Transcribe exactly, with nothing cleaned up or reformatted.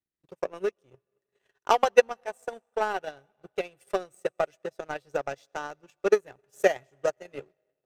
Estou falando aqui. Há uma demarcação clara do que é a infância para os personagens abastados. Por exemplo, Sérgio, do Ateneu.